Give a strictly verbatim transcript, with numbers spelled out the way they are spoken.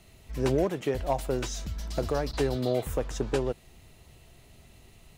The Waterjet offers a great deal more flexibility.